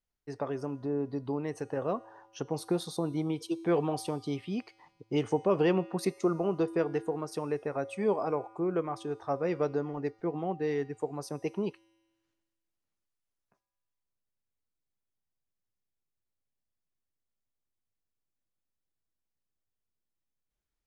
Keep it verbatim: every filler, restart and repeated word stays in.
par exemple, de de données et cetera. Je pense que ce sont des métiers purement scientifiques et il faut pas vraiment pousser tout le monde de faire des formations en littérature, alors que le marché du travail va demander purement des des formations techniques.